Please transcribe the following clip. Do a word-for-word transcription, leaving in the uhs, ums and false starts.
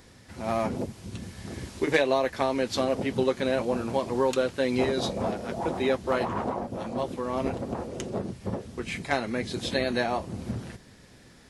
Uh, we've had a lot of comments on it, people looking at it, wondering what in the world that thing is. Uh, I put the upright uh, muffler on it, which kind of makes it stand out.